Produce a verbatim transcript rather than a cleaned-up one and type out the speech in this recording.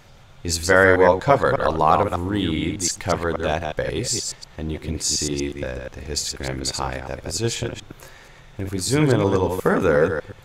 is very well covered. A lot of reeds covered that base, and you can see that the histogram is high at that position. And if we zoom in a little further,